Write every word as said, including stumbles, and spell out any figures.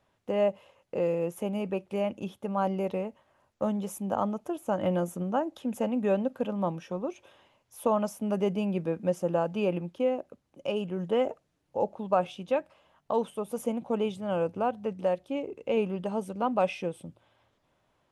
de e, seni bekleyen ihtimalleri öncesinde anlatırsan en azından kimsenin gönlü kırılmamış olur. Sonrasında dediğin gibi mesela diyelim ki Eylül'de okul başlayacak. Ağustos'ta seni kolejden aradılar. Dediler ki Eylül'de hazırlan başlıyorsun.